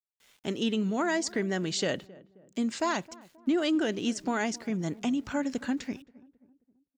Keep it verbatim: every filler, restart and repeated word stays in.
and eating more ice cream than we should. In fact, New England eats more ice cream than any part of the country.